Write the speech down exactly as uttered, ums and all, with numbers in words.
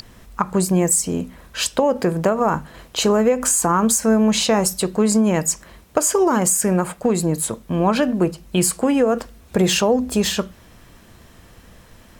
А кузнец ей: «Что ты, вдова? Человек сам своему счастью кузнец. Посылай сына в кузницу, может быть, и скует». Пришел Тишек